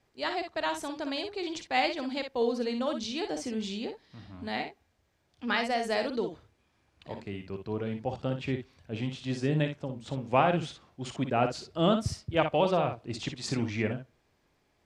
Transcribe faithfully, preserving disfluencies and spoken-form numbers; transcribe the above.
E a recuperação também, o que a gente pede é um repouso ali no dia da cirurgia, uhum. né? Mas é zero dor. Ok, doutora, é importante a gente dizer, né, que tão, são vários os cuidados antes e após a, esse tipo de cirurgia, né?